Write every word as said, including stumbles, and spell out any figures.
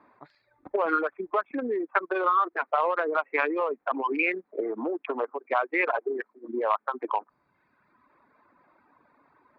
Bueno, la situación de San Pedro Norte hasta ahora, gracias a Dios, estamos bien, eh, mucho mejor que ayer. Ayer fue un día bastante complicado.